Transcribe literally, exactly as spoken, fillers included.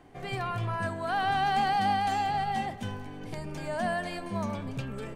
Be on my way in the early morning rain.